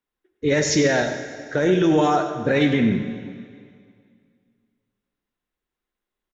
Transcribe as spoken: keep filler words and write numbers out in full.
as a Kailua drive-in.